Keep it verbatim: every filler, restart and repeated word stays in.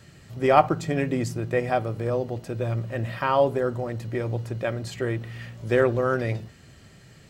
The opportunities that they have available to them and how they're going to be able to demonstrate their learning.